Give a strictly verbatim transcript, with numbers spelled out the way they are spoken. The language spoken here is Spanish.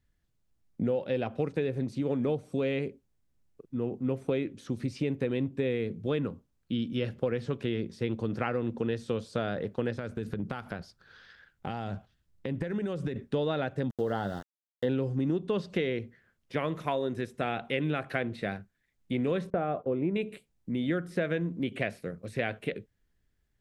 no, el aporte defensivo no fue, no, no fue suficientemente bueno. Y, y es por eso que se encontraron con, esos, uh, con esas desventajas. Uh, en términos de toda la temporada, en los minutos que John Collins está en la cancha y no está Olynyk, ni Yurtseven, ni Kessler. O sea, que